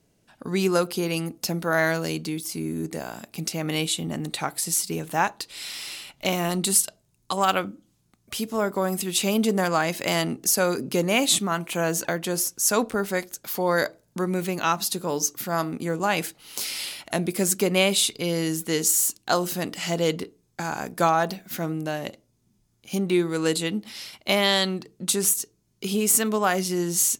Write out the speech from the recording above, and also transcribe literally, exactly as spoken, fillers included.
relocating temporarily due to the contamination and the toxicity of that. And just a lot of people are going through change in their life. And so Ganesh mantras are just so perfect for removing obstacles from your life. And because Ganesh is this elephant-headed uh, god from the Hindu religion, and just he symbolizes